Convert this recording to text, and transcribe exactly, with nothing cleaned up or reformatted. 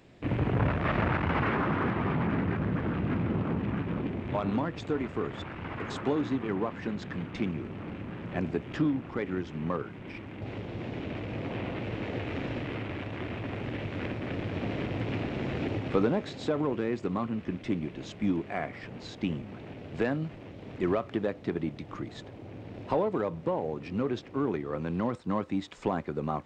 On March thirty-first, explosive eruptions continued, and the two craters merged. For the next several days, the mountain continued to spew ash and steam. Then, eruptive activity decreased. However, a bulge noticed earlier on the north-northeast flank of the mountain